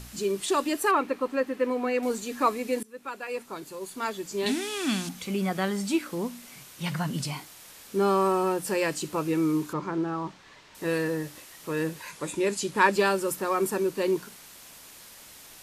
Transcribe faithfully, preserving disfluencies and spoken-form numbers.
dzień. Przyobiecałam te kotlety temu mojemu zdzichowi, więc wypada je w końcu usmażyć, nie? Mm, czyli nadal zdzichu. Jak wam idzie? No, co ja ci powiem, kochana, yy, po, po śmierci Tadzia zostałam samiuteńko.